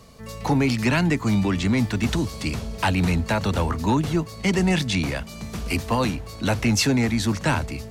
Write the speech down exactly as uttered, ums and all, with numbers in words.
Come il grande coinvolgimento di tutti, alimentato da orgoglio ed energia. E poi l'attenzione ai risultati,